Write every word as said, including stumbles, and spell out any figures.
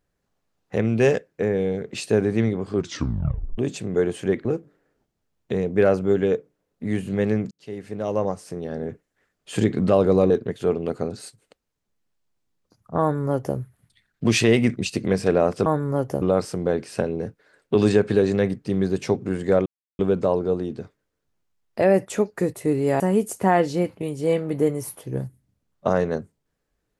Hem de e, işte dediğim gibi hırçın olduğu için böyle sürekli e, biraz böyle yüzmenin keyfini alamazsın yani. Sürekli dalgalarla etmek zorunda kalırsın. Anladım. Bu şeye gitmiştik mesela, Anladım. hatırlarsın belki senle. Ilıca plajına gittiğimizde çok rüzgarlı ve dalgalıydı. Evet, çok kötüydü ya. Hiç tercih etmeyeceğim bir deniz türü. Aynen.